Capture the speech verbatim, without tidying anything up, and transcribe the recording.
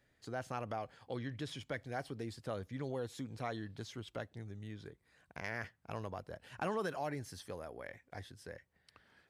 So that's not about, oh, you're disrespecting. That's what they used to tell. If you don't wear a suit and tie, you're disrespecting the music. Ah, I don't know about that. I don't know that audiences feel that way, I should say.